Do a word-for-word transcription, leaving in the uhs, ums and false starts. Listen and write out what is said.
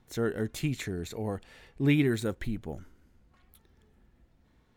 or, or teachers or leaders of people.